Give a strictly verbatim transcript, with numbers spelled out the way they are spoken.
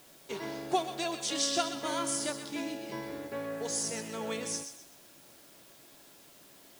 Quando eu te chamasse aqui, você não está.